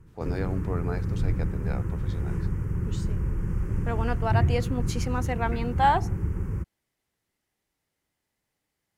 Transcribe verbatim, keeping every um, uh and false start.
Cuando hay algún problema de estos hay que atender a los profesionales. Pues sí. Pero bueno, tú ahora tienes muchísimas herramientas